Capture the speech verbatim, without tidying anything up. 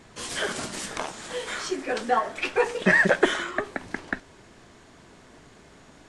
She's got a milk.